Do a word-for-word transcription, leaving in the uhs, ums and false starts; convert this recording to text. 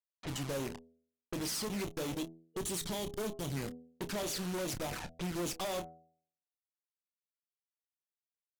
Judea. For the city of David, which is called Bethlehem, because he was the, he was of